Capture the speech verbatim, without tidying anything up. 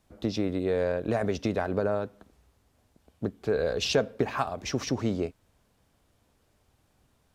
بتيجي لعبة جديدة على البلد بت... الشاب بيلحقها بيشوف شو هي.